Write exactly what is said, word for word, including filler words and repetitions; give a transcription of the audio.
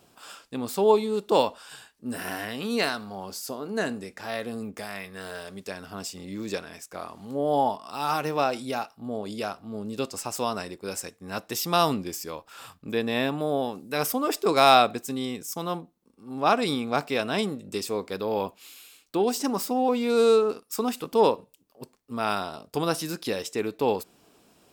でもそう言うと、なんやもうそんなんで買えるんかいなみたいな話に言うじゃないですか。もうあれは嫌、もう嫌、もう二度と誘わないでくださいってなってしまうんですよ。でね、もうだからその人が別にその悪いわけはないんでしょうけど、どうしてもそういうその人とまあ友達付き合いしてると